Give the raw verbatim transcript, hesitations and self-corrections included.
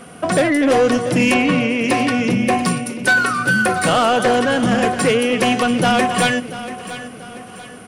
பெள்ளொருத்தி காதலன தேடி வந்தாள் கண்